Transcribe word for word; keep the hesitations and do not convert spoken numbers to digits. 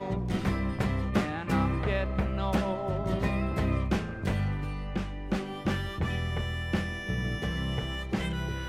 and I'm getting old.